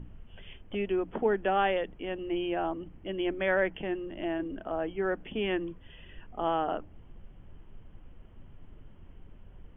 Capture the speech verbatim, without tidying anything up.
due to a poor diet in the um, in the American and uh, European uh,